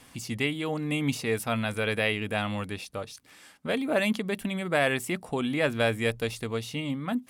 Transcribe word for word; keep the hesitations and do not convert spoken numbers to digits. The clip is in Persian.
پیچیده‌ایه و نمیشه اظهار نظر دقیقی در موردش داشت. ولی برای اینکه بتونیم یه بررسی کلی از وضعیت داشته باشیم، من